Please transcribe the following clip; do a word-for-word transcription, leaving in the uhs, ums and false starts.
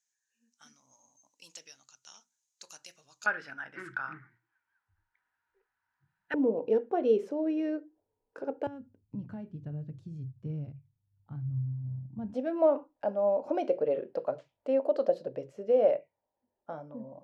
あのインタビューの方とかってやっぱ分かるじゃないですか。でもやっぱりそういう方に書いていただいた記事ってあの、まあ、自分もあの褒めてくれるとかっていうこととはちょっと別であの、